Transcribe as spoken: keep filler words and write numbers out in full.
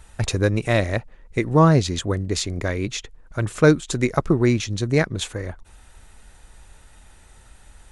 lighter than the air, it rises when disengaged and floats to the upper regions of the atmosphere.